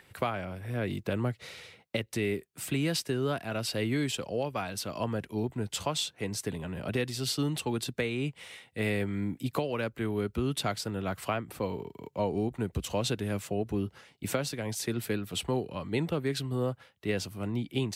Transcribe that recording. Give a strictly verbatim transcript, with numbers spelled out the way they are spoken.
akvarier her i Danmark, at øh, flere steder er der seriøse overvejelser om at åbne trods henstillingerne, og det har de så siden trukket tilbage. Øhm, I går der blev bødetaksterne lagt frem for at åbne på trods af det her forbud. I førstegangstilfælde for små og mindre virksomheder, det er altså fra en